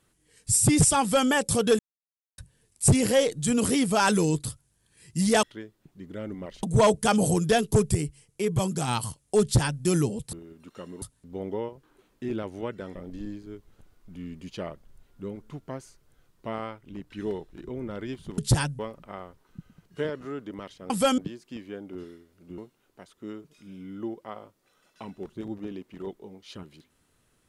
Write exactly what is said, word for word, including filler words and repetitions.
six cent vingt mètres de tirés d'une rive à l'autre. Il y a Gwa au Cameroun d'un côté et Bangar au Tchad de l'autre. Euh, du Cameroun, Bongo et la voie d'Angandise du, du Tchad. Donc tout passe par les pirogues. Et on arrive sur le Tchad à perdre des marchandises qui viennent de, de parce que l'eau a emporté ou bien les pirogues ont chaviré.